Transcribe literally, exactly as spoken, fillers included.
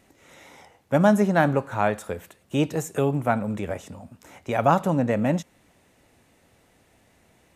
Wenn man sich in einem Lokal trifft, geht es irgendwann um die Rechnung. Die Erwartungen der Menschen